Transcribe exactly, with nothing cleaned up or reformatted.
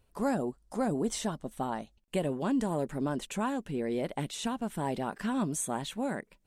Grow, grow with Shopify. Get a one dollar per month trial period at shopify.com slash work.